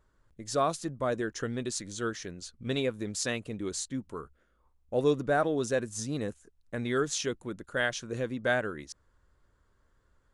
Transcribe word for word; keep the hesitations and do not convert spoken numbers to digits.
Exhausted by their tremendous exertions, many of them sank into a stupor, although the battle was at its zenith and the earth shook with the crash of the heavy batteries.